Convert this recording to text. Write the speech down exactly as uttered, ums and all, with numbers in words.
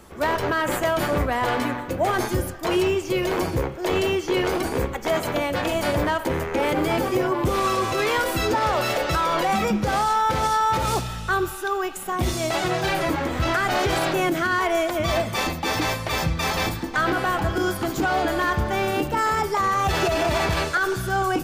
Wrap myself around you, want to squeeze you, please you, I just can't get enough. And if you move real slow, I'll let it go. I'm so excited, I just can't hide it. I'm about to lose control and I think I like it. I'm so excited.